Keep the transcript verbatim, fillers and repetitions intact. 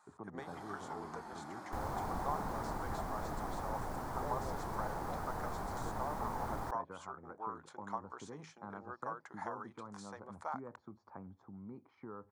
It may be presumed that Miss Churchill would not thus have expressed himself unless his friend Augustus Scarborough had dropped certain words in conversation in regard to Harry to the same effect.